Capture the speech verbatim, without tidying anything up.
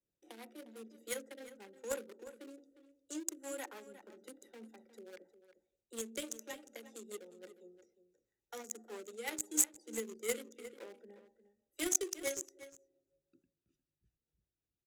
Taken moet de filteren van vorige oefening in te voeren als een product van factoren. In het tekstvlak dat je hieronder vindt. Als de code juist is, zullen de deuren terug openen. Veel succes!